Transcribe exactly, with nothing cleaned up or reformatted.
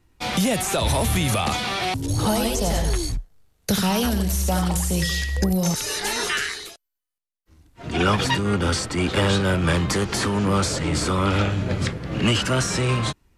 Jetzt auch auf Viva. Heute dreiundzwanzig Uhr. Glaubst du, dass die Elemente tun, was sie sollen? Nicht, was sie